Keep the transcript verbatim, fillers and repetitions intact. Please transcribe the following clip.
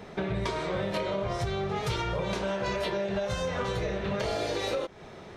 Mis sueños, una revelación que no es.